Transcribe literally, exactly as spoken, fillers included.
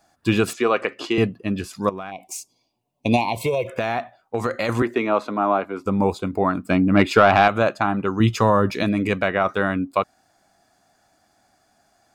to just feel like a kid and just relax. And that, I feel like that over everything else in my life is the most important thing, to make sure I have that time to recharge and then get back out there and fuck.